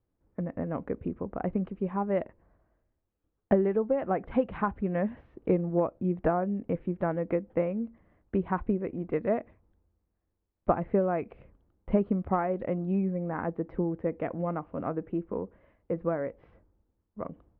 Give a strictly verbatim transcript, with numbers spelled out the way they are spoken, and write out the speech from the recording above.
and they're not good people. But I think if you have it a little bit, like take happiness in what you've done. If you've done a good thing, be happy that you did it. But I feel like taking pride and using that as a tool to get one up on other people is where it's wrong.